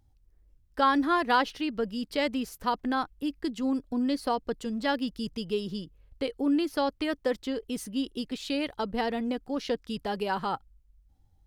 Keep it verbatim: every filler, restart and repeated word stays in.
कान्हा राश्ट्री बगीचै दी स्थापना इक जून उन्नी सौ पचुंजा गी कीती गेई ही ते उन्नी सौ तेअत्तर च इसगी इक शेर अभयारण्य घोशत कीता गेआ हा।